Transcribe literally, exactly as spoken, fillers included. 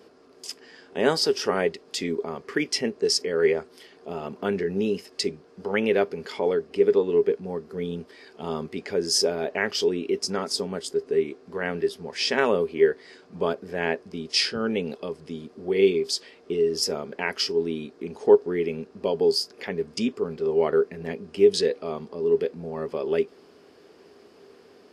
I also tried to uh, pre-tint this area um, underneath to bring it up in color, give it a little bit more green, um, because uh, actually it's not so much that the ground is more shallow here, but that the churning of the waves is um, actually incorporating bubbles kind of deeper into the water, and that gives it um, a little bit more of a light